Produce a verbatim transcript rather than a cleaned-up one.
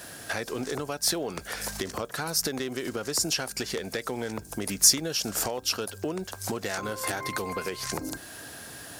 und Innovation, dem Podcast, in dem wir über wissenschaftliche Entdeckungen, medizinischen Fortschritt und moderne Fertigung berichten.